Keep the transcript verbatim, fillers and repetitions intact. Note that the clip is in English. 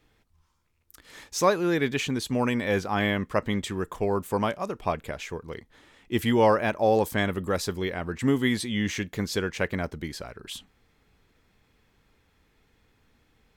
Slightly late edition this morning as I am prepping to record for my other podcast shortly. If you are at all a fan of aggressively average movies, you should consider checking out the B-Siders.